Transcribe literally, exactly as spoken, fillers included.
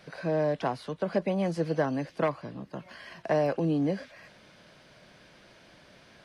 Trochę czasu, trochę pieniędzy wydanych, trochę, no to e, unijnych.